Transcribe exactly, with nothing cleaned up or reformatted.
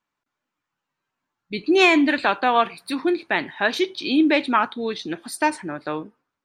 Бидний амьдрал одоогоор хэцүүхэн л байна, хойшид ч ийм байж магадгүй гэж нухастаа сануулав.